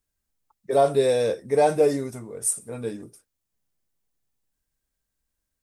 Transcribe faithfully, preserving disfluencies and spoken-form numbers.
Grande, grande aiuto questo, grande aiuto.